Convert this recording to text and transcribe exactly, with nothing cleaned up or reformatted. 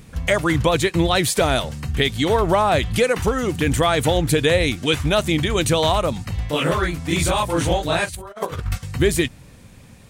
Every budget and lifestyle. Pick your ride, get approved, and drive home today with nothing due until autumn. But hurry, these offers won't last forever. Visit